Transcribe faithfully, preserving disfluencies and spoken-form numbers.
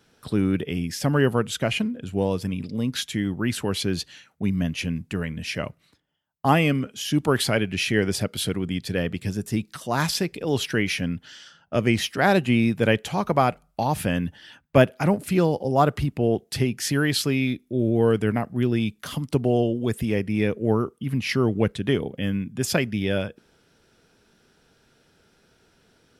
include a summary of our discussion, as well as any links to resources we mentioned during the show. I am super excited to share this episode with you today because it's a classic illustration of a strategy that I talk about often, but I don't feel a lot of people take seriously, or they're not really comfortable with the idea or even sure what to do. And this idea